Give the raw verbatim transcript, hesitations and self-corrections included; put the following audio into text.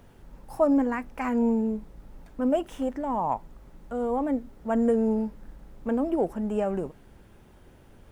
คนมันรักกันมันไม่คิดหรอกเออว่ามันวันหนึ่งมันต้องอยู่คนเดียวหรือ